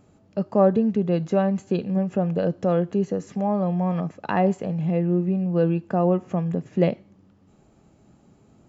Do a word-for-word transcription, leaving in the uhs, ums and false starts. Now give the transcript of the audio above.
According to the joint statement from the authorities, a small amount of ice and heroin were recovered from the flat.